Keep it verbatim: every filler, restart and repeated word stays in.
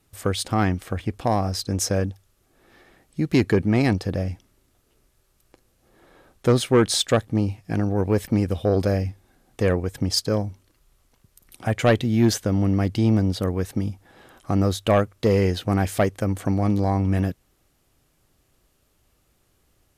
first time, for he paused and said, "You be a good man today." Those words struck me and were with me the whole day. They are with me still. I try to use them when my demons are with me, on those dark days when I fight them from one long minute